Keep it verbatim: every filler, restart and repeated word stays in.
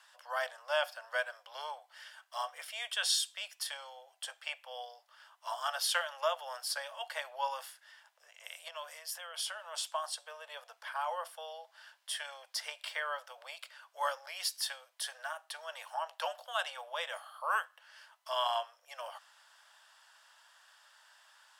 right and left and red and blue. Um, if you just speak to to people uh, on a certain level and say, okay, well, if you know, is there a certain responsibility of the powerful to take care of the weak, or at least to, to not do any harm? Don't go out of your way to hurt, um, you know,